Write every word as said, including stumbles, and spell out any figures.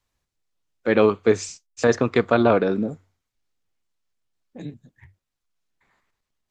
Pero pues, ¿sabes con qué palabras, no?